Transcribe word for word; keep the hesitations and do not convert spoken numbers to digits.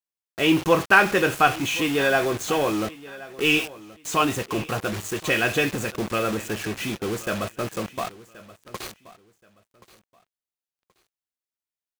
è importante per farti scegliere la console. E Sony si è comprata PlayStation, cioè la gente si è comprata PlayStation cinque, questo è abbastanza un fatto.